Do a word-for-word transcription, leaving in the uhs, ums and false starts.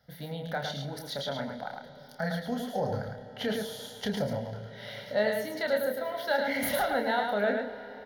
finit ca și gust și așa mai departe. Ai spus odă. Ce, ce înseamnă odă? Sincer să fiu, nu știu dacă înseamnă neapărat